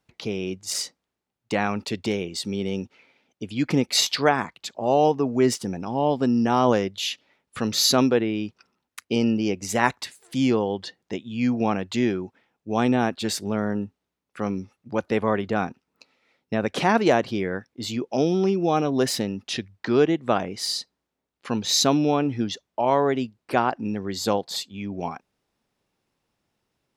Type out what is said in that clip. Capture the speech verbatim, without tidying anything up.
decades down to days, meaning if you can extract all the wisdom and all the knowledge from somebody in the exact field that you want to do, why not just learn from what they've already done? Now, the caveat here is you only want to listen to good advice from someone who's already gotten the results you want.